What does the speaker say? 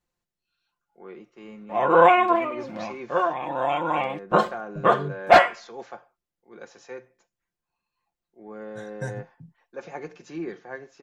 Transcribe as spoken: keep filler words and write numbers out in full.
وايه تاني؟ برنامج اسمه سيف، آه، ده بتاع ال- السقوفة والاساسات و لا في حاجات كتير، في حاجات